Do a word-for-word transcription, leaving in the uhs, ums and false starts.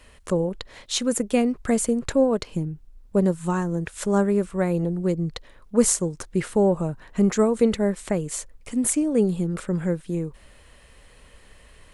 thought she was again pressing toward him, when a violent flurry of rain and wind whistled before her and drove into her face, concealing him from her view.